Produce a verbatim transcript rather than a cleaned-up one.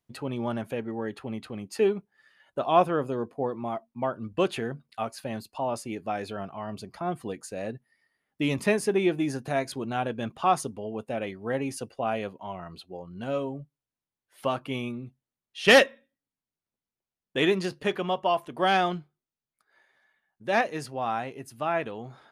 twenty-one and February twenty twenty-two. The author of the report, Mar- Martin Butcher, Oxfam's policy advisor on arms and conflict, said, "The intensity of these attacks would not have been possible without a ready supply of arms." Well, no fucking shit. They didn't just pick them up off the ground. That is why it's vital